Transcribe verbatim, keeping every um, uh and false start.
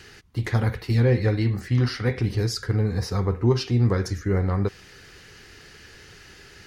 Die Charaktere erleben viel Schreckliches, können es aber durchstehen, weil sie füreinander